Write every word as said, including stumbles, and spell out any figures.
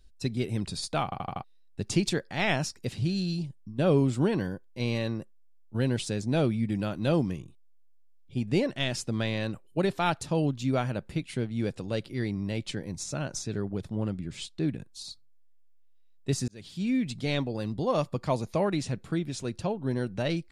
to get him to stop. The teacher asks if he knows Renner, and Renner says, "No, you do not know me." He then asks the man, "What if I told you I had a picture of you at the Lake Erie Nature and Science Center with one of your students?" This is a huge gamble and bluff because authorities had previously told Renner they